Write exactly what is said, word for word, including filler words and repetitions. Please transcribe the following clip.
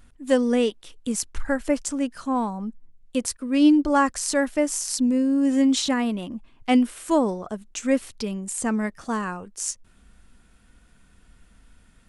The lake is perfectly calm, its green-black surface smooth and shining, and full of drifting summer clouds.